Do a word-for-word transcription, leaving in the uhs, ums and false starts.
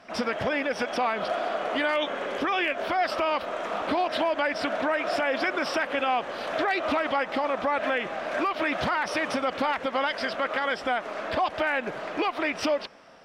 To the cleaners at times. You know, brilliant first half. Courtois made some great saves in the second half. Great play by Conor Bradley. Lovely pass into the path of Alexis McAllister. Top end, lovely touch.